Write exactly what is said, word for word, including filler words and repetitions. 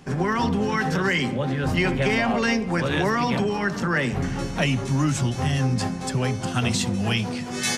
World War Three. You're gambling with World War Three. A brutal end to a punishing week.